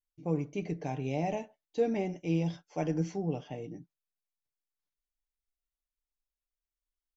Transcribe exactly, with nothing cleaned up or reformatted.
politike karrière te min each foar de gefoelicheden.